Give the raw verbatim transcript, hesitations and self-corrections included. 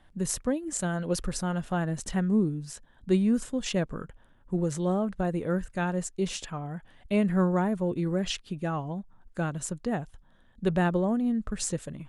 The spring sun was personified as Tammuz, the youthful shepherd, who was loved by the earth goddess Ishtar and her rival Eresh-Kigal, goddess of death, the Babylonian Persephone.